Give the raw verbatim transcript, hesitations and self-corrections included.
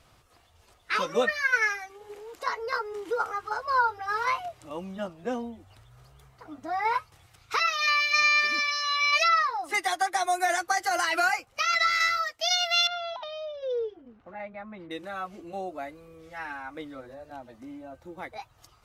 Chuẩn luôn. Chọn nhầm ruộng là vỡ mồm đấy. Không nhầm đâu. Chẳng thế. Hello. Xin chào tất cả mọi người đã quay trở lại với Double ti vi. Hôm nay anh em mình đến uh, vụ ngô của anh nhà mình rồi, nên là phải đi uh, thu hoạch.